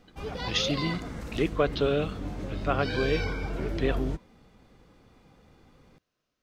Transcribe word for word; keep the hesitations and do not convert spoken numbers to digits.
le Chili, l'Équateur, le Paraguay, le Pérou,